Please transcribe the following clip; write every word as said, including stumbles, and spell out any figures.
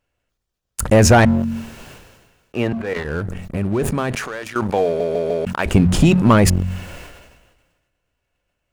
As I in there, and with my treasure bowl, I can keep my